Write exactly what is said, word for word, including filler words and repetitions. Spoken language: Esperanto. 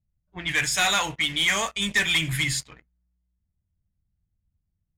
Universala opinio inter lingvistoj.